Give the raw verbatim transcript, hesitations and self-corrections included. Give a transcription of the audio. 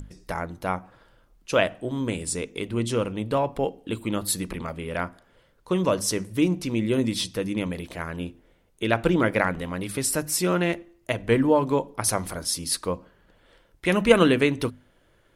settanta, cioè un mese e due giorni dopo l'equinozio di primavera. Coinvolse venti milioni di cittadini americani e la prima grande manifestazione ebbe luogo a San Francisco. Piano piano l'evento